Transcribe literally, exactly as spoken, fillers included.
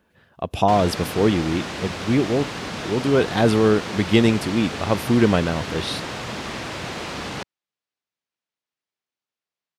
a pause before you eat. Like we, we'll we'll do it as we're beginning to eat. I'll have food in my mouth. I just,